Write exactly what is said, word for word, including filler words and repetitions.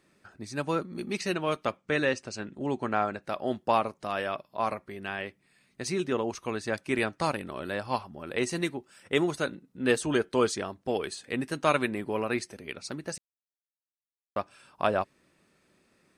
Niin siinä voi, miksei ne voi ottaa peleistä sen ulkonäön, että on partaa ja arpi näin, ja silti olla uskollisia kirjan tarinoille ja hahmoille. Ei se niinku, ei mun mielestä ne sulje toisiaan pois. Ei niiden tarvitse niinku olla ristiriidassa. Mitä ajaa?